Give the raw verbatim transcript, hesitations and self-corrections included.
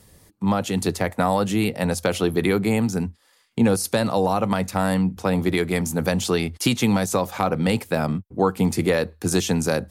much into technology and especially video games, and, you know, spent a lot of my time playing video games and eventually teaching myself how to make them, working to get positions at